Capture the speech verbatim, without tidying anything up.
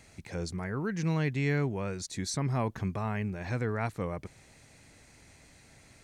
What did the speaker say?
because my original idea was to somehow combine the Heather Raffo episode